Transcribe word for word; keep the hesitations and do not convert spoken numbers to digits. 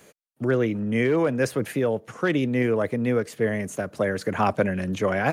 really new, and this would feel pretty new, like a new experience that players could hop in and enjoy. I,